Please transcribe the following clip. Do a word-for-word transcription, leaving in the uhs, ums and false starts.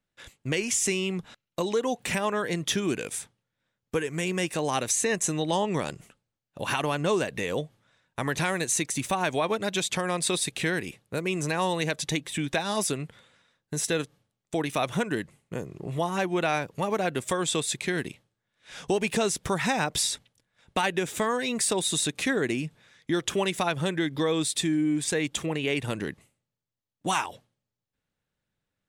may seem a little counterintuitive, but it may make a lot of sense in the long run. Well, how do I know that, Dale? I'm retiring at sixty-five. Why wouldn't I just turn on Social Security? That means now I only have to take two thousand dollars instead of forty-five hundred dollars. Why would I, why would I defer Social Security? Well, because perhaps by deferring Social Security, your twenty-five hundred dollars grows to, say, twenty-eight hundred dollars. Wow.